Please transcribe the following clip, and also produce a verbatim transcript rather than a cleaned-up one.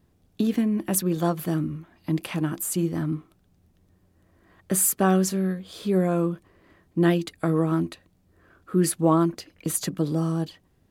even as we love them and cannot see them. Espouser, hero, knight errant, whose wont is to belaud